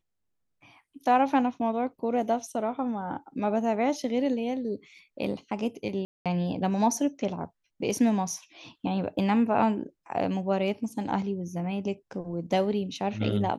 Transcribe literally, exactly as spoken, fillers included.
تعرف انا في موضوع الكورة ده بصراحة ما ما بتابعش غير اللي هي ال- الحاجات اللي يعني لما مصر بتلعب باسم مصر. يعني ب- انما بقى مباريات مثلا الاهلي والزمالك والدوري مش عارفة ايه، امم لا